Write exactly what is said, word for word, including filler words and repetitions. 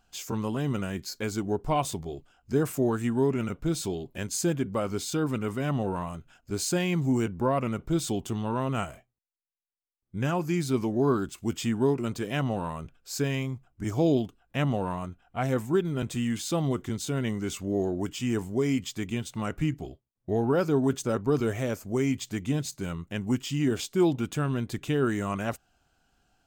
from the Lamanites as it were possible. Therefore he wrote an epistle and sent it by the servant of Ammoron, the same who had brought an epistle to Moroni. Now these are the words which he wrote unto Ammoron, saying, Behold, Ammoron, I have written unto you somewhat concerning this war which ye have waged against my people, or rather which thy brother hath waged against them, and which ye are still determined to carry on after.